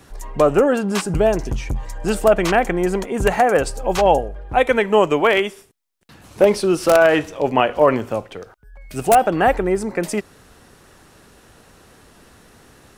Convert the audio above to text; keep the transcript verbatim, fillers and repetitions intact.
But there is a disadvantage. This flapping mechanism is the heaviest of all. I can ignore the weight thanks to the size of my ornithopter. The flapping mechanism consists